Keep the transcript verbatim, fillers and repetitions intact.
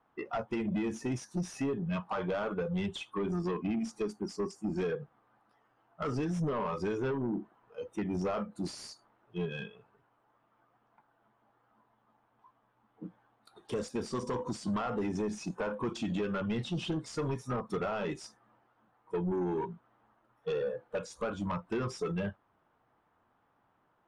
a tendência é esquecer, né? Apagar da mente coisas horríveis que as pessoas fizeram. Às vezes não, às vezes é o, aqueles hábitos é, que as pessoas estão acostumadas a exercitar cotidianamente, achando que são muito naturais, como é, participar de matança, né?